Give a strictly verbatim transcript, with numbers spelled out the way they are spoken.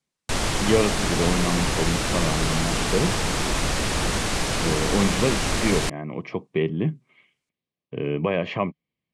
Yaratıcı da oynanmış olması rağmen maçları e, oyuncular istiyor yani o çok belli. E, bayağı şamp